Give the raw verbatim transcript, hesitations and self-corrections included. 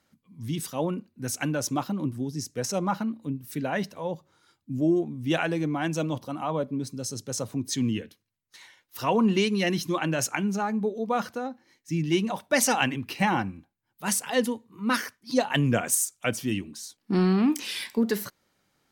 wie Frauen das anders machen und wo sie es besser machen und vielleicht auch, wo wir alle gemeinsam noch dran arbeiten müssen, dass das besser funktioniert. Frauen legen ja nicht nur anders an, sagen Beobachter, sie legen auch besser an im Kern. Was also macht ihr anders als wir Jungs? Mhm. Gute Frage.